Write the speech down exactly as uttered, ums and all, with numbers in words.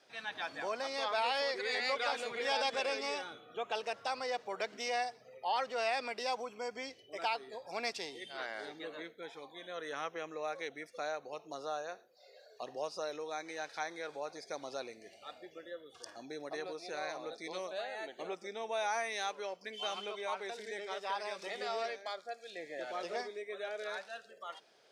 बोलेंगे भाई, इन लोग का शुक्रिया अदा करेंगे जो कलकत्ता में यह प्रोडक्ट दिया है, और जो है मीडिया बूझ में भी एक होने चाहिए। हम लोग बीफ के शौकीन है और यहाँ पे हम लोग आके बीफ खाया, बहुत मज़ा आया और बहुत सारे लोग आएंगे यहाँ खाएंगे और बहुत इसका मज़ा लेंगे। आप भी बढ़िया बूझ से? हम भी बढ़िया बूझ से आए, हम लोग तीनों हम लोग तीनों भाई आए यहाँ पे ओपनिंग था, हम लोग यहाँ पे इसीलिए जा रहे हैं, पार्सल भी लेके जा रहे हैं।